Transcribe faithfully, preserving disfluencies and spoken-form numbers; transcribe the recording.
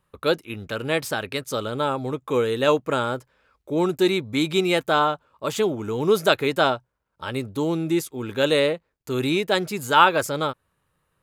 फकत इंटरनॅट सारकें चलना म्हूण कळयल्या उपरांत कोण तरी बेगीन येता अशें उलोवनूच दाखयता, आनी दोन दीस उलगले तरीय तांची जाग आसना.